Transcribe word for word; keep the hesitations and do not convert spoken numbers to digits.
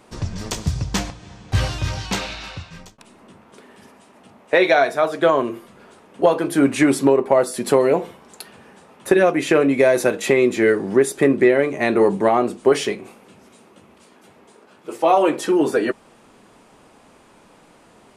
Hey guys, how's it going? Welcome to a Juice Motor Parts tutorial. Today I'll be showing you guys how to change your wrist pin bearing and or bronze bushing. The following tools that you're